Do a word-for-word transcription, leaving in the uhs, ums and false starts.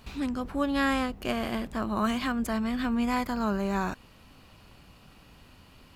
มันก็พูดง่ายอะแก แต่พอให้ทำใจแม่งทำไม่ได้ตลอดเลยอะ